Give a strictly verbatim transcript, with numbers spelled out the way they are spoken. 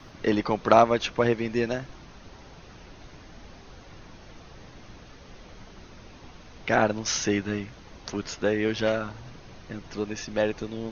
Ele comprava, tipo, pra revender, né? Cara, não sei daí. Putz, daí eu já entrou nesse mérito, eu não,